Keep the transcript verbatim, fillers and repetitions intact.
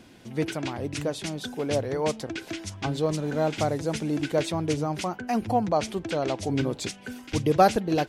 vêtements, éducation scolaire et autres. En zone rurale, par exemple, l'éducation des enfants incombe à toute la communauté. Pour débattre de la